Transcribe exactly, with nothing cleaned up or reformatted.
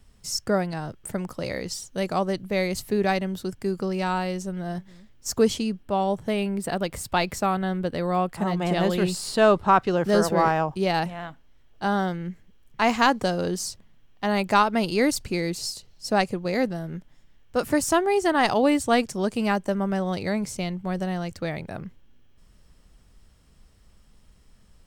growing up from Claire's. Like all the various food items with googly eyes and the mm-hmm. squishy ball things that had like spikes on them, but they were all kind of oh, jelly. Those were so popular those for a were, while. Yeah. Yeah. Um, I had those and I got my ears pierced so I could wear them. But for some reason, I always liked looking at them on my little earring stand more than I liked wearing them.